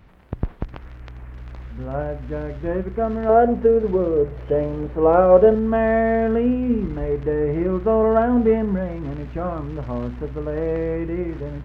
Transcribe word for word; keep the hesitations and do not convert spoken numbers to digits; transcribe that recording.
Blackjack David come riding through the woods, singing so loud and merrily, he made the hills all around him ring, and he charmed the hearts of the ladies, and